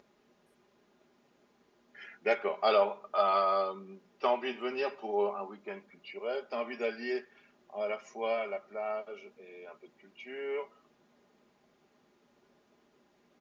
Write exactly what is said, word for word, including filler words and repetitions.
D'accord. Alors, euh, tu as envie de venir pour un week-end culturel, tu as envie d'allier à la fois la plage et un peu de culture.